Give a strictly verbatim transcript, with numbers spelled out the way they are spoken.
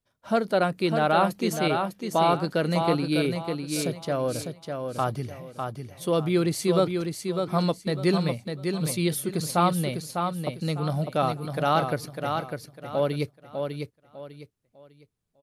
ہر طرح کی ناراضگی سے پاک کرنے کے لیے سچا اور عادل ہے۔ سو ابھی اور اسی وقت ہم اپنے دل میں مسیح یسوع کے سامنے اپنے گناہوں کا اقرار کر سکتے ہیں اور یہ